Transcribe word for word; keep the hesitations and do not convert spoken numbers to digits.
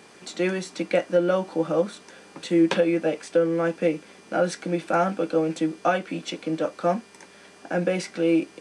to do is to get the local host to tell you the external I P. Now this can be found by going to I P chicken dot com, and basically